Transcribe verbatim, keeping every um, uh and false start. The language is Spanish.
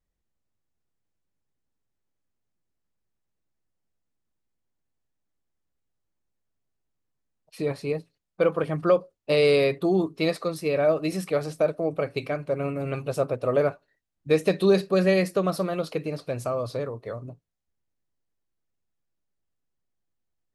Sí, así es. Pero, por ejemplo, eh, tú tienes considerado, dices que vas a estar como practicante, ¿no? En una empresa petrolera. De este, tú después de esto, más o menos, ¿qué tienes pensado hacer o qué onda?